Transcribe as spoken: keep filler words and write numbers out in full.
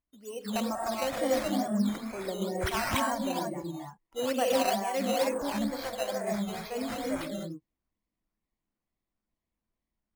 ತಮ್ಮ ಪ್ರದರ್ಶನವನ್ನು ಉಳಿಸಿಕೊಳ್ಳಲು ಸಾಧ್ಯವಾಗಲಿಲ್ಲ. ಕೇವಲ ಎರಡು ಎರಡು ಪುಸ್ತಕಗಳನ್ನು ಕಳುಹಿಸಿದರು.